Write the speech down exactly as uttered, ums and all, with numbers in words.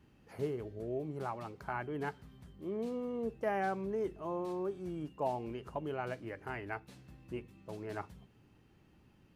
เท่โอ้โหมีราวหลังคาด้วยนะอืมแจมนี่เอออีกล่องนี่เขามีรายละเอียดให้นะนี่ตรงนี้นะ